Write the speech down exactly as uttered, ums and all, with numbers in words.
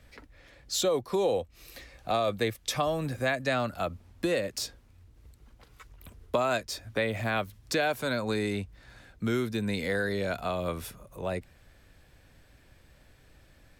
So cool. Uh, they've toned that down a bit, but they have definitely moved in the area of like